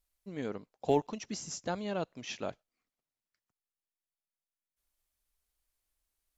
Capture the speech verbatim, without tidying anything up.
bilmiyorum. Korkunç bir sistem yaratmışlar.